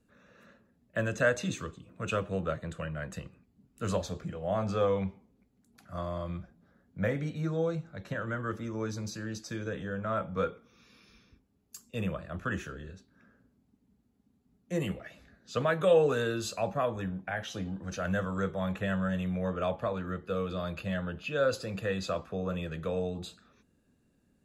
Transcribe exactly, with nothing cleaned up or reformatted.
and the Tatis rookie, which I pulled back in twenty nineteen. There's also Pete Alonso, um, maybe Eloy. I can't remember if Eloy's in Series two that year or not, but anyway, I'm pretty sure he is. Anyway, so my goal is, I'll probably actually, which I never rip on camera anymore, but I'll probably rip those on camera just in case I'll pull any of the golds.